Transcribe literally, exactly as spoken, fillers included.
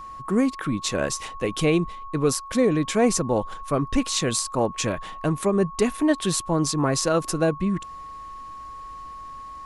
Great creatures they came, it was clearly traceable from picture sculpture and from a definite response in myself to their beauty.